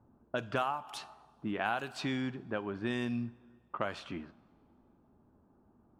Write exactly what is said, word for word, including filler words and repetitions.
Adopt the attitude that was in Christ Jesus.